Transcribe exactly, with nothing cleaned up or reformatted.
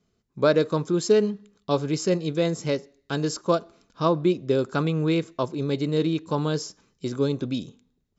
but the confluence of recent events has underscored how big the coming wave of imaginary commerce is going to be